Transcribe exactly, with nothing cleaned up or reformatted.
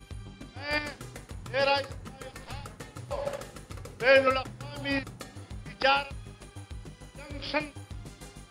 मेरा बैनुल अक़वामी विचार जंक्शन